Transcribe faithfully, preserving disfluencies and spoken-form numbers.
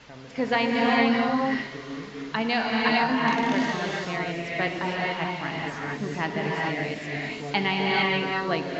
Because I know, I know, I know, I haven't had a personal experience, but I have had friends who've had that experience, and I know, like,